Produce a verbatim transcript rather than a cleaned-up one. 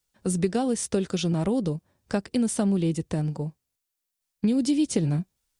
Сбегалось столько же народу, как и на саму леди Тенгу. Неудивительно,